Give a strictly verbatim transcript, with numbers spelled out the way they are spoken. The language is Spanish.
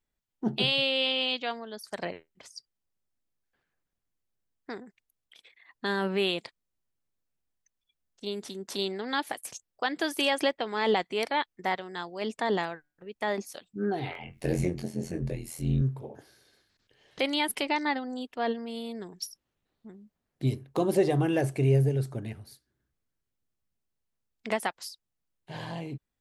Eh, yo amo los Ferreros. Hmm. A ver, chin, chin, chin, una fácil. ¿Cuántos días le toma a la Tierra dar una vuelta a la órbita del Sol? Nah, trescientos sesenta y cinco. Tenías que ganar un hito al menos. Mm, Bien, ¿cómo se llaman las crías de los conejos? Gazapos. Ay,